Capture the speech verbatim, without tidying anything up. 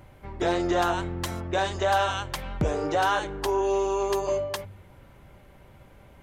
Ganja, ganja, ganjaku.